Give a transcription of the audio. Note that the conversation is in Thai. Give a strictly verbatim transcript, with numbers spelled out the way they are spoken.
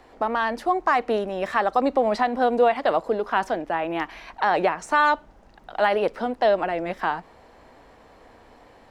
ประมาณช่วงปลายปีนี้ค่ะแล้วก็มีโปรโมชั่นเพิ่มด้วยถ้าเกิดว่าคุณลูกค้าสนใจเนี่ย เอ่อ อยากทราบรายละเอียดเพิ่มเติมอะไรไหมคะ